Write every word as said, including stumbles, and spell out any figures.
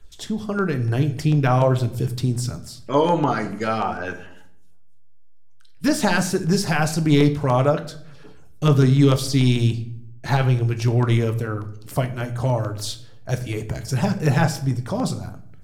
two hundred nineteen dollars and fifteen cents. Oh my God. This has to this has to be a product of the U F C having a majority of their fight night cards at the Apex. It, ha- it has to be the cause of that.